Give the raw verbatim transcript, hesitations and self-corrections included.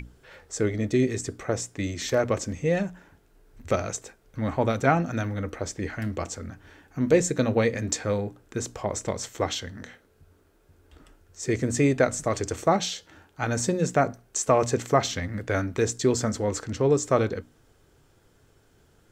So what we're going to do is to press the share button here first. I'm going to hold that down and then we're going to press the home button. I'm basically going to wait until this part starts flashing. So you can see that started to flash, and as soon as that started flashing, then this DualSense wireless controller started